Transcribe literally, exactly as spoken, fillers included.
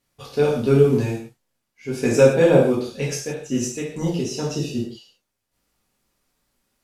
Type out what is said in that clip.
Rapporteur Delaunay, je fais appel à votre expertise technique et scientifique.